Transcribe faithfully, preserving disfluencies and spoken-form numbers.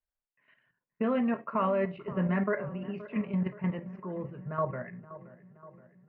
Billanook College is a member of the Eastern Independent Schools of Melbourne.